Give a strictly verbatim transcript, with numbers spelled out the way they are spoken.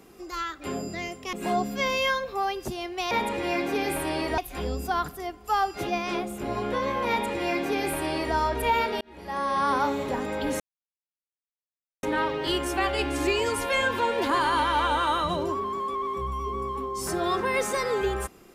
Daaronder wolven jong hondje met kleertjes in rood. Heel zachte pootjes, honden met kleertjes in rood en in blauw. Dat is nou iets waar ik zielsveel van hou. Zomers een lied.